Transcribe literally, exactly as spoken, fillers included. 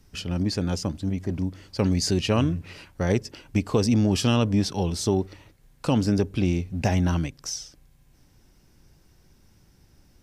Emotional abuse, and that's something we could do some research on, mm-hmm. right? Because emotional abuse also comes into play dynamics.